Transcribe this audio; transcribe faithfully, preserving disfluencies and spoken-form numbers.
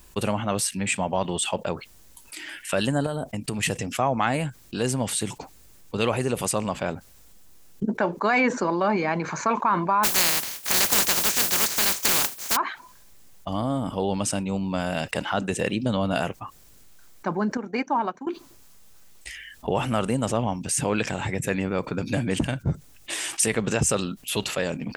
كتر ما احنا بس بنمشي مع بعض واصحاب قوي. فقال لنا لا لا انتوا مش هتنفعوا معايا، لازم افصلكم. وده الوحيد اللي فصلنا فعلا. طب كويس والله، يعني فصلكوا عن بعض، خلاكوا ما تاخدوش الدروس في نفس الوقت، صح؟ اه هو مثلا يوم آه، كان حد تقريبا وانا اربع. طب وانتوا رضيتوا على طول؟ هو احنا رضينا طبعا، بس هقول لك على حاجه تانية بقى كنا بنعملها. بس هي كانت بتحصل صدفه يعني، ما